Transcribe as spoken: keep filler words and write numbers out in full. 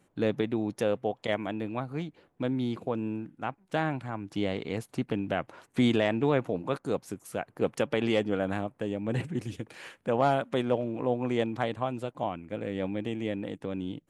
เลยไปดูเจอโปรแกรมอันนึงว่าเฮ้ยมันมีคนรับจ้างทำ จี ไอ เอส ที่เป็นแบบฟรีแลนซ์ด้วยผมก็เกือบศึกษาเกือบจะไปเรียนอยู่แล้วนะครับแต่ยังไม่ได้ไปเรียนแต่ว่าไปลงลงเรียน Python ซะก่อนก็เลยยังไม่ได้เรียนไอ้ตัวนี้